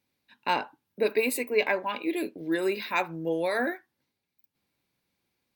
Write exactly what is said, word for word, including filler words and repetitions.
Uh, but basically, I want you to really have more